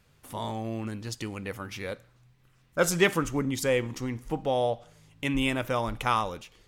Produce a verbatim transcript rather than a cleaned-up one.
phone and just doing different shit. That's the difference, wouldn't you say, between football in the N F L and college.